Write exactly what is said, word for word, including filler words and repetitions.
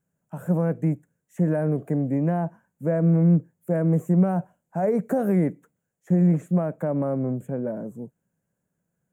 החברתית שלנו כמדינה, והמשימה העיקרית שלשמה קמה הממשלה הזו.